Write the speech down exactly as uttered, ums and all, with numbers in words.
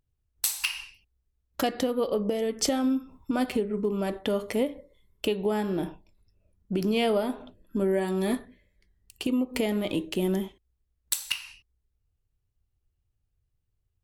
Katogo obedo cam ma kirubo matoke ki gwana, binyewa, muranga ki mukene i kine.